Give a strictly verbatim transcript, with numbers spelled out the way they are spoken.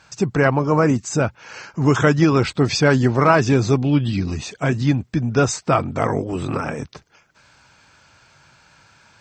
Прямо говорится, выходило, что вся Евразия заблудилась, один Пиндостан дорогу знает.